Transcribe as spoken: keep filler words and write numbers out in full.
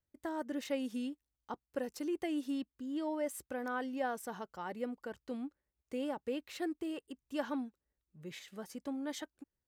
एतादृशैः अप्रचलितैः P O S प्रणाल्या सह कार्यं कर्तुं ते अपेक्षन्ते इत्यहं विश्वसितुं न शक्नोमि।